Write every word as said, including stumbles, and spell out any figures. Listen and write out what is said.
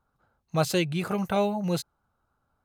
मासे गिख्रंथाव मोसा